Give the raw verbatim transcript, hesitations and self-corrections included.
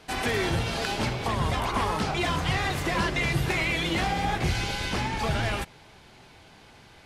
Still. Uh, uh. Jag älskar din stil, yeah.